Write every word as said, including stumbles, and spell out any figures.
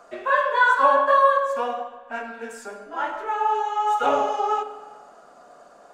Stop, stop and listen. My throat. Stop.